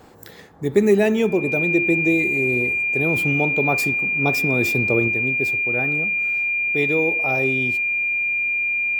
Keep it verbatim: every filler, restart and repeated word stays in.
Depende del año porque también depende, eh, tenemos un monto máximo, máximo de ciento veinte mil pesos por año, pero hay